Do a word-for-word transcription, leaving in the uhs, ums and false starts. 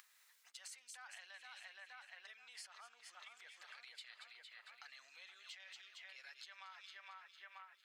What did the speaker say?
જસિન્ટા Allan તેમની સહાનુભૂતિ વ્યક્ત કરી છે અને ઉમેર્યું છે કે રાજ્યમાં રાજ્યમાં રાજ્યમાં